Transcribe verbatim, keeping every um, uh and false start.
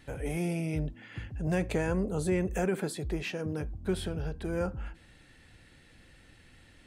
Én, nekem az én erőfeszítésemnek köszönhetően